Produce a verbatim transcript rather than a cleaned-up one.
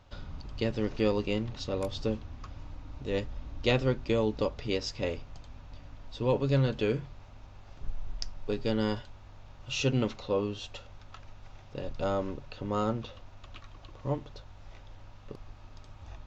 gather a girl again because I lost it there. Gather a girl dot P S K. So what we're gonna do, we're gonna, I shouldn't have closed that um, command prompt, but